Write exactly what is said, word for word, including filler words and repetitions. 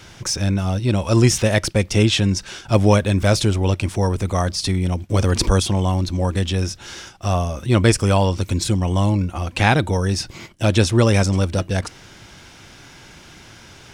And, uh, you know, at least the expectations of what investors were looking for with regards to, you know, whether it's personal loans, mortgages, uh, you know, basically all of the consumer loan uh, categories uh, just really hasn't lived up to expectations.